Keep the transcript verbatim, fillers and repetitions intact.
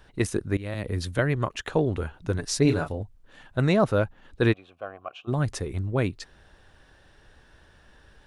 is that the air is very much colder than at sea level, and the other that it is very much lighter in weight.